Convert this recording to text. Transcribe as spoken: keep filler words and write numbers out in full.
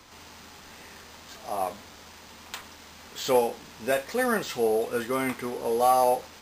Uh, so that clearance hole is going to allow